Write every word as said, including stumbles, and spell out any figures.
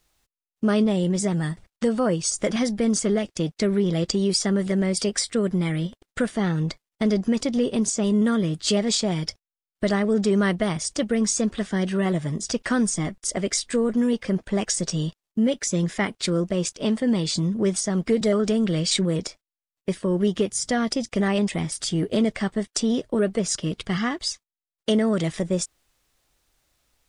My name is Emma, the voice that has been selected to relay to you some of the most extraordinary, profound, and admittedly insane knowledge ever shared. But I will do my best to bring simplified relevance to concepts of extraordinary complexity, mixing factual-based information with some good old English wit. Before we get started, can I interest you in a cup of tea or a biscuit perhaps? In order for this